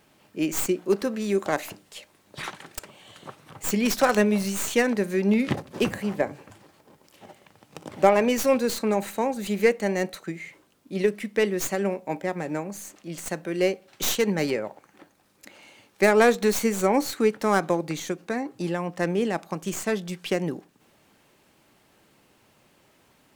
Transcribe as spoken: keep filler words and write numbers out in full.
et c'est autobiographique. C'est l'histoire d'un musicien devenu écrivain. Dans la maison de son enfance vivait un intrus. Il occupait le salon en permanence. Il s'appelait Schoenmayer. Vers l'âge de seize ans, souhaitant aborder Chopin, il a entamé l'apprentissage du piano.